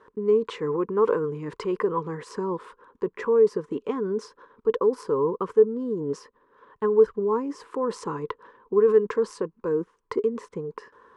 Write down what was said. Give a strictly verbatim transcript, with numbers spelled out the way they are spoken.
Nature would not only have taken on herself the choice of the ends, but also of the means, and with wise foresight would have entrusted both to instinct.